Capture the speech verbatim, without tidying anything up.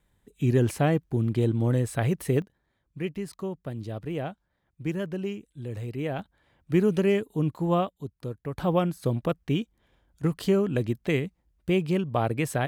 ᱤᱨᱟᱹᱞᱥᱟᱭ ᱯᱩᱱᱜᱮᱞ ᱢᱚᱲᱮ ᱥᱟᱹᱦᱤᱛ ᱥᱮᱫ ᱵᱨᱤᱴᱤᱥ ᱠᱚ ᱯᱟᱧᱡᱟᱵᱽ ᱨᱮᱭᱟᱜ ᱵᱤᱨᱟᱹᱫᱟᱹᱞᱤ ᱞᱟᱹᱲᱦᱟᱹᱭ ᱨᱮᱭᱟᱜ ᱵᱤᱨᱩᱫᱽ ᱨᱮ ᱩᱱᱠᱩᱣᱟᱜ ᱩᱛᱛᱚᱨ ᱴᱚᱴᱷᱟᱣᱟᱱ ᱥᱚᱢᱯᱚᱛᱛᱤ ᱨᱩᱠᱷᱤᱭᱟᱹᱣ ᱞᱟᱹᱜᱤᱫᱛᱮ ᱯᱮᱜᱮᱞ ᱵᱟᱨ ᱜᱮᱥᱟᱭ